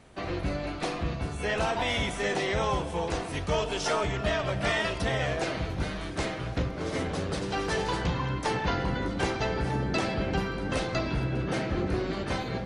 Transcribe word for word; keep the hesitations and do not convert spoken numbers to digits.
C'est la vie, say the old folks. It goes to show you never can tell.